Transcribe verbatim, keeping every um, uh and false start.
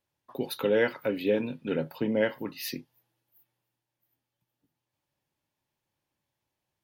Parcours scolaire à Vienne de la primaire au lycée.